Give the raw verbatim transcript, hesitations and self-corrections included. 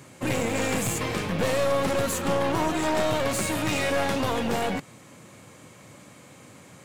Beogradsko ludilo sviramo na